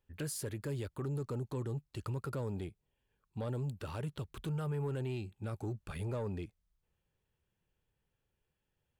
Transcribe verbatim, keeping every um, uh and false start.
Address సరిగ్గా ఎక్కడుందో కనుక్కోవడం తికమకగా ఉంది. మనం దారి తప్పుతున్నామేమోనని నాకు భయంగా ఉంది.